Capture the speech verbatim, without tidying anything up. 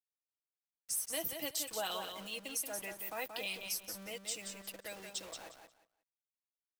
Smith pitched well and even started five games from mid-June to early July.